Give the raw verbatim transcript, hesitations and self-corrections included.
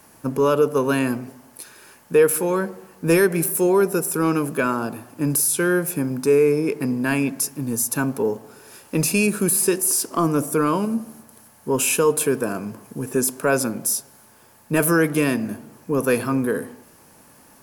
the blood of the Lamb. Therefore, they are before the throne of God, and serve him day and night in his temple. And he who sits on the throne will shelter them with his presence. Never again will they hunger.